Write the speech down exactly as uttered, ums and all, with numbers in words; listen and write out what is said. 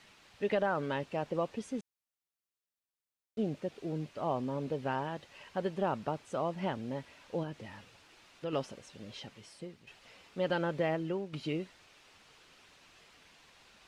brukade anmärka att det var precis inte ett ont anande värld hade drabbats av henne och Adele. Då låtsades Venetia bli sur, medan Adele log djupt.